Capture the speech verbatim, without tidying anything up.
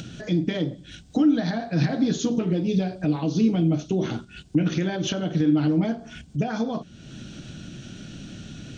إنتاج كل هذه السوق الجديدة العظيمة المفتوحة من خلال شبكة المعلومات، ده هو